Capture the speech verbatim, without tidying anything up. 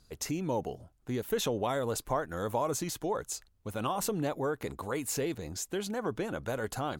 T-Mobile, the official wireless partner of Odyssey Sports. With an awesome network and great savings, there's never been a better time